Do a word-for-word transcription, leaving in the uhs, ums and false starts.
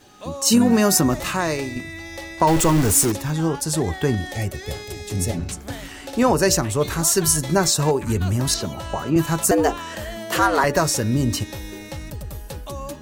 几乎没有什么太包装的事。他说这是我对你爱的表达，就这样子。因为我在想说他是不是那时候也没有什么话，因为他真的他来到神面前